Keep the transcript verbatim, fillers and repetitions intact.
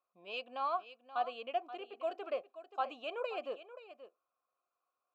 மேக்னா, அதை என்னிடம் திருப்பி கொடுத்து விடு. அது என்னுடையது.